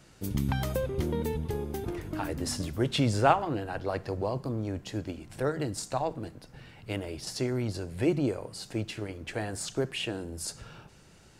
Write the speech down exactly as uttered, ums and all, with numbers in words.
Hi, this is Richie Zalon, and I'd like to welcome you to the third installment in a series of videos featuring transcriptions